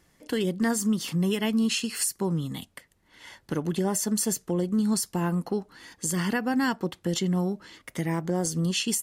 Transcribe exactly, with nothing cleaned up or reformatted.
To je jedna z mých nejranějších vzpomínek. Probudila jsem se z poledního spánku, zahrabaná pod peřinou, která byla z vnější